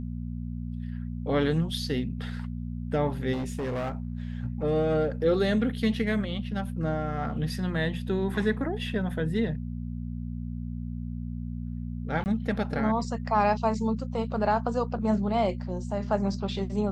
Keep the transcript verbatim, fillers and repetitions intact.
Olha, não sei. Talvez, sei lá. Ah, eu lembro que antigamente na, na- no ensino médio tu fazia crochê, não fazia? Há muito tempo atrás. Nossa, cara, faz muito tempo. Eu adorava fazer para minhas bonecas, sabe? Fazer uns crochêzinhos